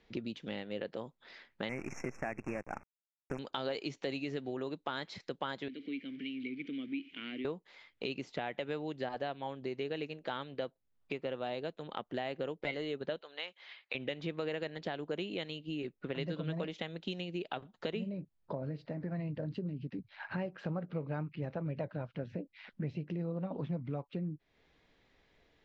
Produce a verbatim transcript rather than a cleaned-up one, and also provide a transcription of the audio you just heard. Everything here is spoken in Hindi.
के बीच में है मेरा तो। मैंने इससे स्टार्ट किया था। तुम अगर इस तरीके से बोलोगे पाँच, तो पाँच में तो कोई कंपनी नहीं लेगी। तुम अभी आ रहे हो, एक स्टार्टअप है, वो ज्यादा अमाउंट दे देगा लेकिन काम दब के करवाएगा। तुम अप्लाई करो। पहले ये बताओ, तुमने इंटर्नशिप वगैरह करना चालू करी या नहीं की? हाँ पहले तो देखो तुमने मैंने, कॉलेज टाइम में की नहीं थी, अब करी? नहीं नहीं, कॉलेज टाइम पे मैंने इंटर्नशिप नहीं की थी। हाँ एक समर प्रोग्राम किया था मेटा क्राफ्टर से। बेसिकली वो ना उसमें ब्लॉकचेन